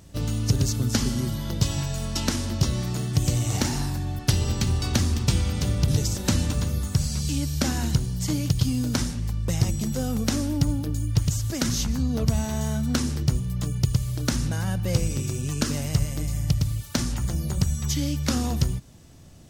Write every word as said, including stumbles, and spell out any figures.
So this one's for you. Yeah. Listen. If I take you back in the room, spin you around, my baby, take off